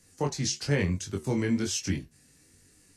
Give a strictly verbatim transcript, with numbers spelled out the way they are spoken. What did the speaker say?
Fotti's train to the film industry.